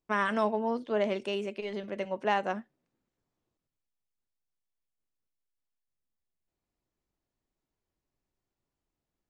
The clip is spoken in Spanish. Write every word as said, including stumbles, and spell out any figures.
Ah, no, como tú eres el que dice que yo siempre tengo plata.